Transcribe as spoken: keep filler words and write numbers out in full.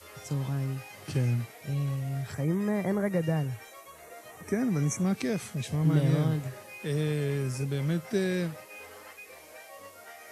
בצהריים. כן. חיים אין רגע דל. כן, אבל נשמע כיף, נשמע מעניין. מאוד. זה באמת...